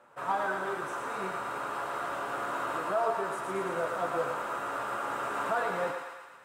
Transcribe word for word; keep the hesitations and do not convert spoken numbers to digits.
higher rate of speed, the relative speed of the, of the cutting edge.